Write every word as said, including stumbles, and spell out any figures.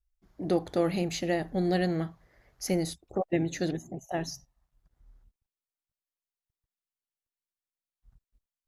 Doktor, hemşire, onların mı senin su problemini çözmesini istersin?